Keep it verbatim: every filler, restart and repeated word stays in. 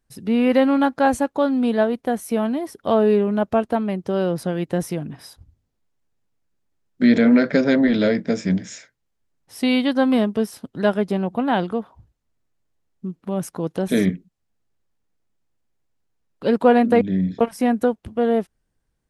¿Vivir en una casa con mil habitaciones o vivir en un apartamento de dos habitaciones? Vivir en una casa de mil habitaciones. Sí, yo también, pues la relleno con algo, mascotas. Sí, El cuarenta y uno listo. por ciento